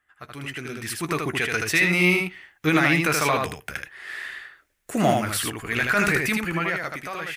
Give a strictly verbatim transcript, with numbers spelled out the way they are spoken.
atunci când îl discută cu cetățenii înainte să-l adopte. Cum au mers lucrurile? Că între timp Primăria Capitală